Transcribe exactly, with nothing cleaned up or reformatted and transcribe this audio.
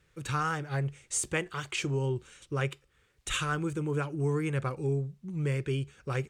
time and spent actual like time with them without worrying about, oh, maybe like